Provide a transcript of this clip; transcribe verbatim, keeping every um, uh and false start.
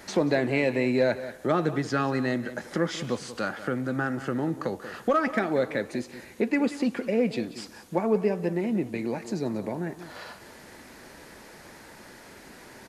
This one down here, the uh, rather bizarrely named Thrushbuster from The Man from Uncle. What I can't work out is, if they were secret agents, why would they have the name in big letters on the bonnet?